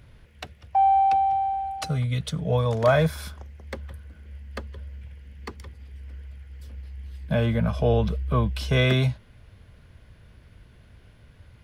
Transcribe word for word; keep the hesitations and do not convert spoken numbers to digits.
until you get to oil life. Now you're going to hold OK.